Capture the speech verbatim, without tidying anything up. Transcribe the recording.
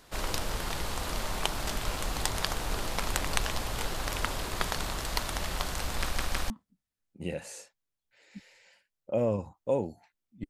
Yes. Oh, oh,